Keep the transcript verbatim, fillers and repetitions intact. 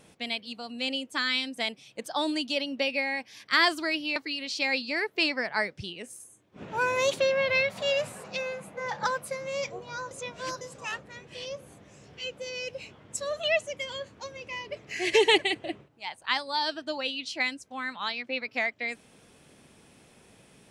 Been at Evo many times, and it's only getting bigger as we're here for you to share your favorite art piece. Well, my favorite art piece is the ultimate Meowster World Captain piece I did twelve years ago. Oh my god. Yes, I love the way you transform all your favorite characters.